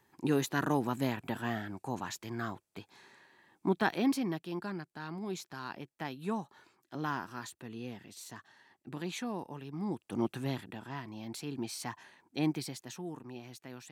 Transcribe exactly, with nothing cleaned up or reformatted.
joista rouva Verdurin kovasti nautti. Mutta ensinnäkin kannattaa muistaa, että jo La Raspellierissä Brichot oli muuttunut Verdurinien silmissä entisestä suurmiehestä, jos